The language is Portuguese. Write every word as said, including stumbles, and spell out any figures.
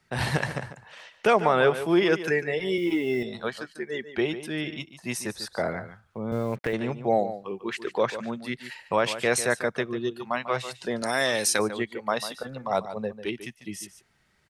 Então, mano, eu fui, eu treinei. Hoje eu treinei peito e, e tríceps, cara. Foi um treininho bom. Eu gosto, eu gosto muito de. Eu acho que essa é a categoria que eu mais gosto de treinar. É essa, é o dia que eu mais fico animado, quando é peito e tríceps.